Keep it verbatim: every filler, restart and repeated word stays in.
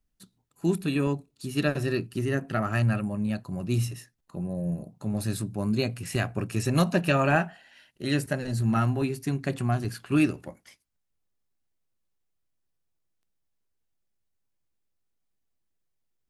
Justo yo quisiera hacer, quisiera trabajar en armonía, como dices, como, como se supondría que sea, porque se nota que ahora ellos están en su mambo y yo estoy un cacho más excluido, ponte.